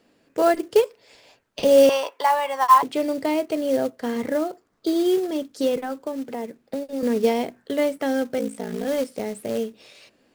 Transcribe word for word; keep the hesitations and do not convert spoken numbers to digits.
Porque eh, la verdad yo nunca he tenido carro y me quiero comprar uno. Ya lo he estado pensando desde hace